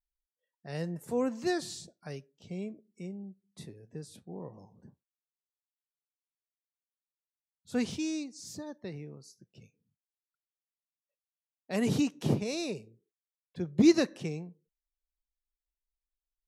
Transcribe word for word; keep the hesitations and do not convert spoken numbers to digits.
And for this I came into this world. So he said that he was the king. And he came to be the king